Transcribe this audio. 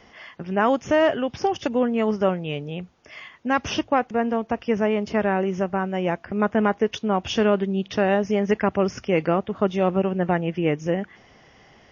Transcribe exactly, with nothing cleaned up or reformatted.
w nauce lub są szczególnie uzdolnieni. Na przykład będą takie zajęcia realizowane jak matematyczno-przyrodnicze z języka polskiego, tu chodzi o wyrównywanie wiedzy,